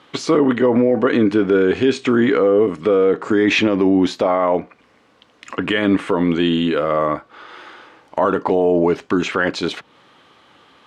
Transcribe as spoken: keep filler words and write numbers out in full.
So we go more into the history of the creation of the Wu style. Again, from the uh, article with Bruce Frantzis.